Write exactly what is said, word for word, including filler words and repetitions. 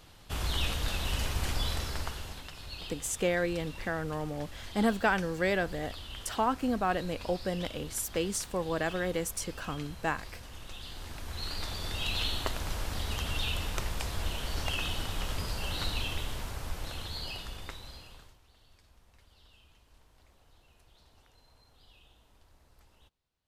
scary and paranormal and have gotten rid of it, talking about it may open a space for whatever it is to come back.